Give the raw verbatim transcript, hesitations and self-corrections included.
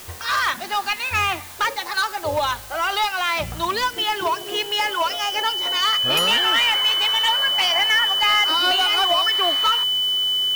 อ่ะไปดูกันได้ไงปั้นจะทะเลาะกับหนูอ่ะทะเลาะเรื่องอะไรหนูเรื่องเมียหลวงทีเมียหลวงไงก็ต้องชนะเมียน้อยมีทีมน้อยมาเตะชนะเหมือนกันเมียหลวงไม่ถูกต้อง